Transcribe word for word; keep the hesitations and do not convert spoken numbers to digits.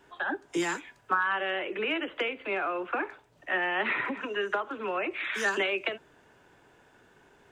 Ja. Maar uh, ik leer er steeds meer over. Uh, dus dat is mooi. Ja. Nee, ik ken...